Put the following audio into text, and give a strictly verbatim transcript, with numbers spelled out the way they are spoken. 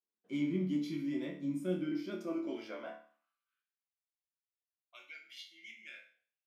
evrim geçirdiğine, insana dönüşüne tanık olacağım he. Aga bir şey diyeyim mi?